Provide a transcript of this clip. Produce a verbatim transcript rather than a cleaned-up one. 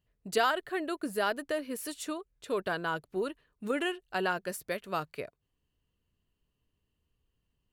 جھارکھنڈُک زیادٕ تر حصہٕ چھُ چھوٹا ناگپور وٗڈٕر علاقَس پٮ۪ٹھ واقع۔